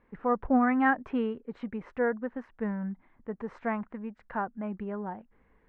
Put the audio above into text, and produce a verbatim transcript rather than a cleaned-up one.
Before pouring out tea, it should be stirred with a spoon, that the strength of each cup may be alike.